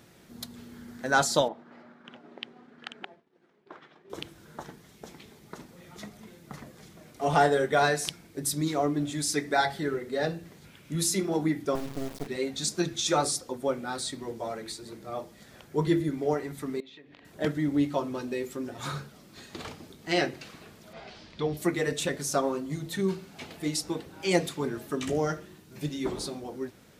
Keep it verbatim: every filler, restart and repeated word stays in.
And that's all. Oh, hi there, guys. It's me, Armin Jusik, back here again. You've seen what we've done today, just the gist of what Mastery Robotics is about. We'll give you more information every week on Monday from now. And don't forget to check us out on YouTube, Facebook, and Twitter for more videos on what we're doing.